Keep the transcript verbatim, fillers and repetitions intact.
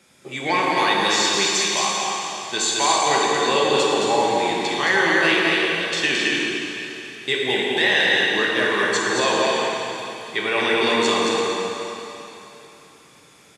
You want to find the sweet spot, the spot where the glow is along the entire length of the tube. It will bend wherever it's glowing. If it only glows on